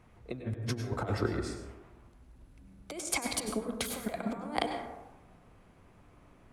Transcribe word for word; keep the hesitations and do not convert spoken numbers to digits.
individual countries. This tactic worked for Obama.